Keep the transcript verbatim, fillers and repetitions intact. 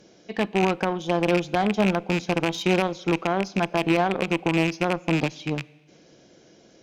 que puga causar greus danys en la conservació dels locals, material o documents de la Fundació.